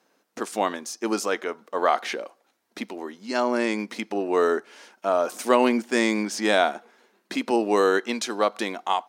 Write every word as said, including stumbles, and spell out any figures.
performance, it was like a, a rock show. People were yelling. People were uh, throwing things. Yeah. People were interrupting op-